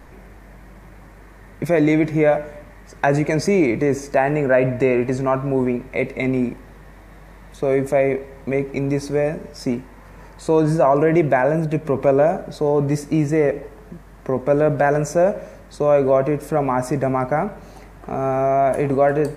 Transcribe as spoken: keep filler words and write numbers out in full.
If I leave it here, as you can see, it is standing right there, it is not moving at any. So if I make in this way, see, so this is already balanced propeller. So this is a propeller balancer. So I got it from R C Dhamaka. Uh, it got it